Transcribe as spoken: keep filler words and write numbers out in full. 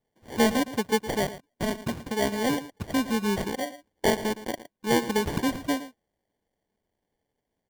Cela peut être un partenariat privilégié avec l'Anglais français.